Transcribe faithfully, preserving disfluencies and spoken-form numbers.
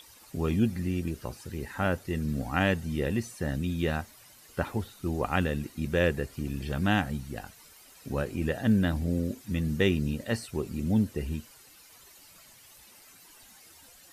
ويدلي بتصريحات معادية للسامية تحث على الإبادة الجماعية، وإلى أنه من بين أسوأ منتهك